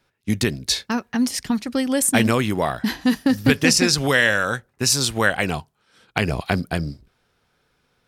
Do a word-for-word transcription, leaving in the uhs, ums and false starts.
You didn't. I, I'm just comfortably listening. I know you are. But this is where, this is where, I know, I know, I'm, I'm,